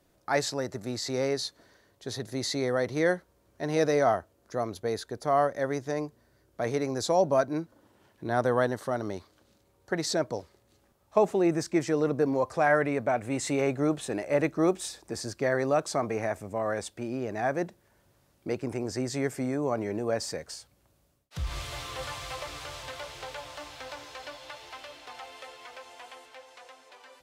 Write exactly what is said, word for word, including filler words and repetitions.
isolate the V C As. Just hit V C A right here, and here they are. Drums, bass, guitar, everything by hitting this all button, and now they're right in front of me. Pretty simple. Hopefully this gives you a little bit more clarity about V C A groups and edit groups. This is Gary Lux on behalf of R S P E and Avid, making things easier for you on your new S six.